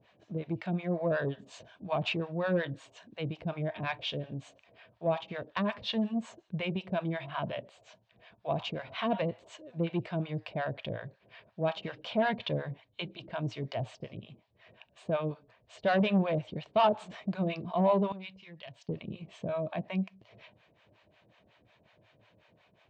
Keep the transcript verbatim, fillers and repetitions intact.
They become your words. Watch your words. They become your actions. Watch your actions. They become your habits. Watch your habits. They become your character. Watch your character. It becomes your destiny. So starting with your thoughts, going all the way to your destiny. So I think